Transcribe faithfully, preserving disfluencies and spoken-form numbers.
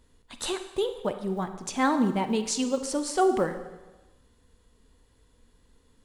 I can't think what you want to tell me that makes you look so sober.